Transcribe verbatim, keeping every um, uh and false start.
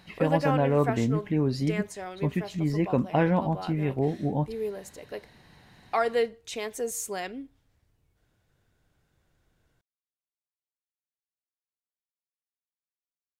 Différents analogues des nucléosides sont utilisés comme agents antiviraux ou anti... Are the chances slim?